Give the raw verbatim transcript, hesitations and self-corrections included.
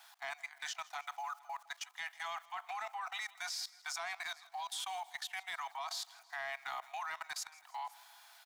and the additional Thunderbolt port that you get here. But more importantly, this design is also extremely robust and uh, more reminiscent of